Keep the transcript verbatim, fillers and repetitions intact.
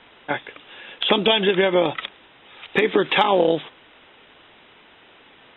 Sometimes if you have a paper towel